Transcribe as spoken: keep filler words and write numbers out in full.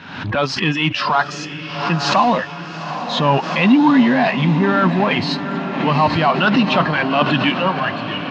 does is a Trex installer. So anywhere you're at, you hear our voice, we'll help you out. Another thing Chuck and I love to do, not like to do,